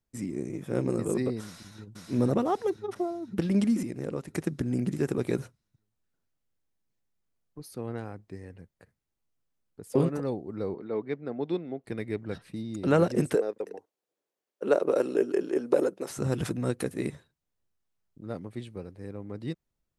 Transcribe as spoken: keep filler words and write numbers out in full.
يعني فاهم انا ب... ب... بالزين بالزين ما انا بالزين بلعب لك بقى بالزين. ف- بالانجليزي يعني، لو تتكتب بالانجليزي هتبقى كده. بص هو انا هعديها لك، بس هو انا وانت، لو لو لو جبنا مدن ممكن اجيب لك في لا لا مدينة انت، اسمها ذا. لا بقى ال... ال... ال- البلد نفسها اللي في دماغك كانت ايه؟ لا مفيش بلد، هي لو مدينة